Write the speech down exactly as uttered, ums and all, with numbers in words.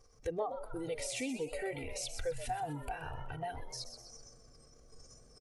The monk, with an extremely courteous, profound bow, announced,